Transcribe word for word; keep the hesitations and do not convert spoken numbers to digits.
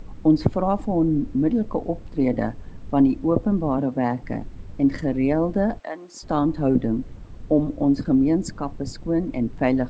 Ons vra vir onmiddellike optrede van die openbare werke en gereelde instandhouding om ons gemeenskappe skoon en veilig